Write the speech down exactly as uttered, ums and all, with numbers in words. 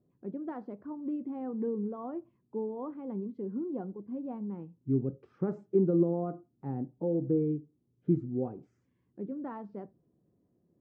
Và chúng ta sẽ không đi theo đường lối của hay là những sự hướng dẫn của thế gian này. You will trust in the Lord and obey His voice. Và chúng ta sẽ